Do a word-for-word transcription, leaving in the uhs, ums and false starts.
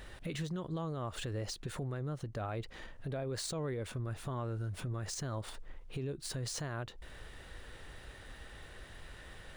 It was not long after this before my mother died, and I was sorrier for my father than for myself. He looked so sad.